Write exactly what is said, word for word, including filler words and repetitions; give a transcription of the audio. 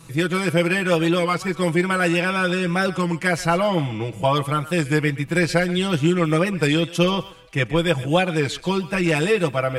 dieciocho de febrero, Bilbao Basket confirma la llegada de Malcolm Casalón, un jugador francés de veintitrés años y uno noventa y ocho que puede jugar de escolta y alero para